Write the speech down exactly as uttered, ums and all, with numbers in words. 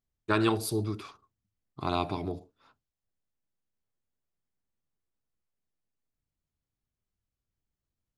Gagnante sans doute. Voilà, apparemment.